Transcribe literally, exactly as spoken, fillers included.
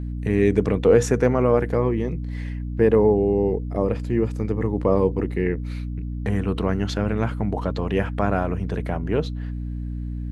Eh, de pronto ese tema lo he abarcado bien, pero ahora estoy bastante preocupado porque el otro año se abren las convocatorias para los intercambios